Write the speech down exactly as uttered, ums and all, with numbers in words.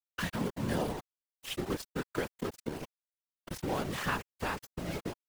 "I don't know," she whispered breathlessly, as one half fascinated,